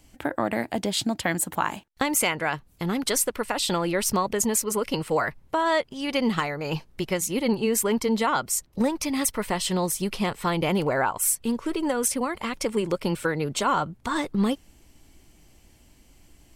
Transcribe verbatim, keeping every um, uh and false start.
Per order, additional terms apply. I'm Sandra, and I'm just the professional your small business was looking for. But you didn't hire me because you didn't use LinkedIn Jobs. LinkedIn has professionals you can't find anywhere else, including those who aren't actively looking for a new job, but might